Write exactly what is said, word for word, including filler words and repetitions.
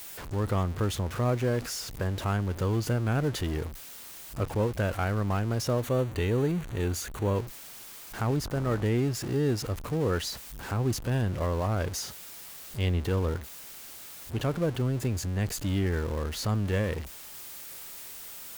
work on personal projects, spend time with those that matter to you. A quote that I remind myself of daily is, quote, "How we spend our days is, of course, how we spend our lives." Annie Dillard. We talk about doing things next year or someday.